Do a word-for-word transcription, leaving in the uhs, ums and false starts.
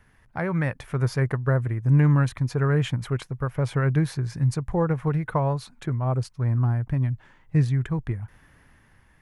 I omit, for the sake of brevity, the numerous considerations which the professor adduces in support of what he calls, too modestly in my opinion, his utopia.